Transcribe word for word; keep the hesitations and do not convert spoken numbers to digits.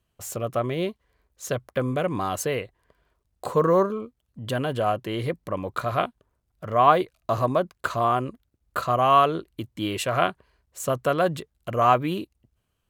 सहस्रतमे September मासे खुर्रुल् जनजातेः प्रमुखः राय् अहमद् खान् खराल् इत्येषः सतलज् रावी